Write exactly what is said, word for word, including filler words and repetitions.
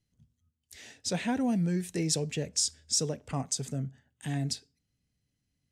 So how do I move these objects, select parts of them, and